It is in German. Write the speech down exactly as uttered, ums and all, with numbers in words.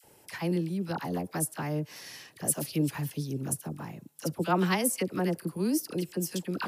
keine Liebe, I like my style. Da ist auf jeden Fall für jeden was dabei. Das Programm heißt, sie hat immer nett gegrüßt und ich bin zwischen dem